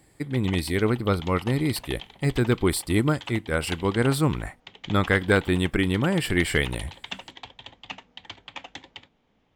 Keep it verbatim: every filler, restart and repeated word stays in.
Минимизировать возможные риски. Это допустимо и даже благоразумно. Но когда ты не принимаешь решения,